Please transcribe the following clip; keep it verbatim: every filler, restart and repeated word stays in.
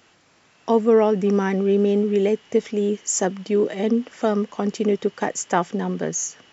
overall demand remained relatively subdued and firms continued to cut staff numbers